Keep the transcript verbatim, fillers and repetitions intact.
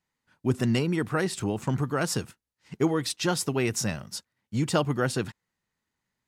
with the Name Your Price tool from Progressive. It works just the way it sounds. You tell Progressive